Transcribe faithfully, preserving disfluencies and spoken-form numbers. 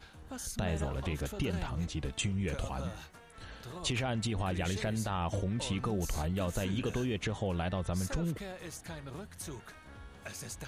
带走了这个殿堂级的军乐团。其实按计划，亚历山大红旗歌舞团要在一个多月之后来到咱们中国。